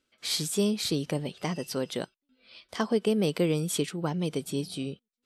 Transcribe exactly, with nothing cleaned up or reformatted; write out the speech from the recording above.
时间是一个伟大的作者，他会给每个人写出完美的结局，